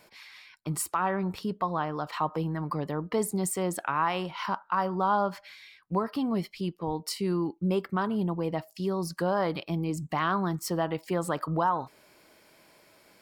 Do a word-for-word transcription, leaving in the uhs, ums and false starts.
inspiring people. I love helping them grow their businesses. I ha- I love working with people to make money in a way that feels good and is balanced so that it feels like wealth.